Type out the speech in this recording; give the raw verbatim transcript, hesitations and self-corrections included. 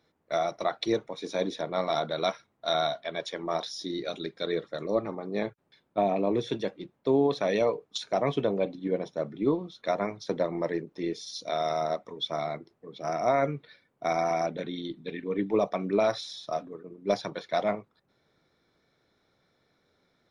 Uh, terakhir posisi saya di sana lah adalah uh, N H M R C Early Career Fellow namanya. Uh, lalu sejak itu saya sekarang sudah nggak di U N S W, sekarang sedang merintis uh, perusahaan-perusahaan uh, dari dari dua ribu delapan belas, uh, dua ribu enam belas sampai sekarang.